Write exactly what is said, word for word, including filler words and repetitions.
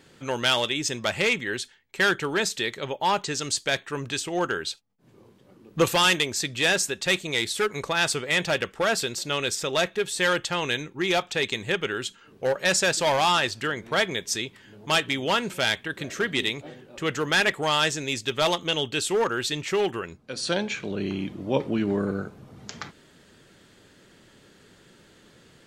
abnormalities in behaviors characteristic of autism spectrum disorders. The findings suggest that taking a certain class of antidepressants known as selective serotonin reuptake inhibitors, or S S R Is, during pregnancy might be one factor contributing to a dramatic rise in these developmental disorders in children. Essentially, what we were